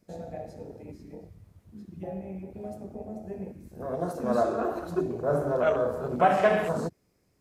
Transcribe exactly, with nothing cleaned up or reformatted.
θα να κάνεις ερωτήσεις. Πιάνει, είμαστε ακόμα, δεν είναι. Να είστε καλά. Υπάρχει κάτι που θα